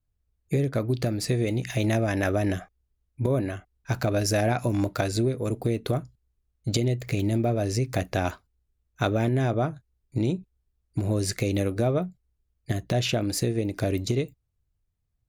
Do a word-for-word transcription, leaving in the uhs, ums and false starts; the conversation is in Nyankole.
Yoweri Kaguta Museveni aine abaana bana, boona akabazaara omu mukazi we orikwetwa Janet Kainembabazi Kataaha. Abaana aba ni Muhoozi Kainerugaba, Natasha Museveni Karugire,